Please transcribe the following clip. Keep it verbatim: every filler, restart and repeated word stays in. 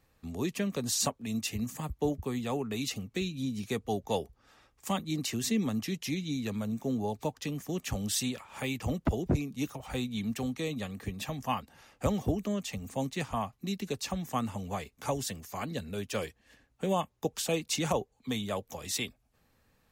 唔會將近十年前發佈具有里程碑意義嘅報告，發現朝鮮民主主義人民共和國政府從事系統普遍以及係嚴重嘅人權侵犯，響好多情況之下，呢啲嘅侵犯行為構成反人類罪。佢話局勢此後未有改善。